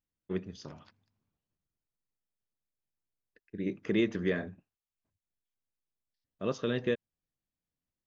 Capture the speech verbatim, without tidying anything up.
عجبتني بصراحة. كرييتيف يعني. خلاص خلينا كده.